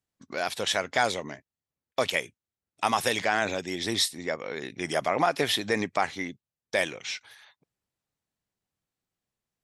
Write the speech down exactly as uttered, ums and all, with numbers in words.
αυτοσαρκάζομαι. Οκ. Okay. Άμα θέλει κανένας να τη ζήσει τη, δια, τη διαπραγμάτευση, δεν υπάρχει τέλος.